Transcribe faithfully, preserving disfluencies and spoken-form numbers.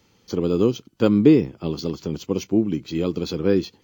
treballadors, també els dels transports públics i altres serveis